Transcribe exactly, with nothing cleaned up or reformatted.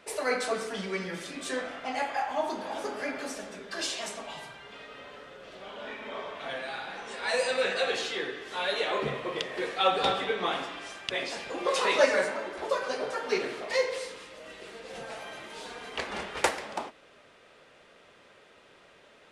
It's the right choice for you in your future, and all the, all the great gifts that the Gush has to offer. Alright, uh, I, I, have a, I have a shear. Uh, yeah, okay, okay, good. I'll, I'll keep it in mind. Thanks. We'll talk Thanks. later, we'll talk later, we'll talk later, okay?